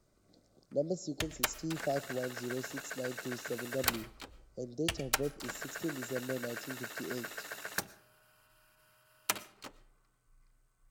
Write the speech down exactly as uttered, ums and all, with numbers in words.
Number sequence is T five one zero six nine two seven W and date of birth is sixteenth December nineteen fifty-eight.